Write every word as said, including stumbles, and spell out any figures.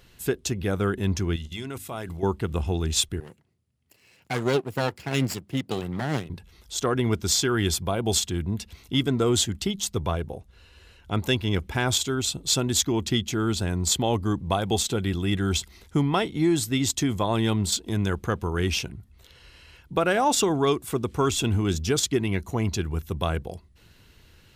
fit together into a unified work of the Holy Spirit. I wrote with all kinds of people in mind, starting with the serious Bible student, even those who teach the Bible. I'm thinking of pastors, Sunday school teachers, and small group Bible study leaders who might use these two volumes in their preparation. But I also wrote for the person who is just getting acquainted with the Bible.